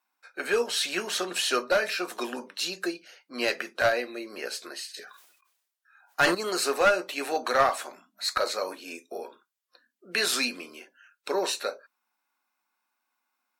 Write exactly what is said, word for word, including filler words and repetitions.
вел Сьюсон все дальше вглубь дикой, необитаемой местности. «Они называют его графом», — сказал ей он. «Без имени, просто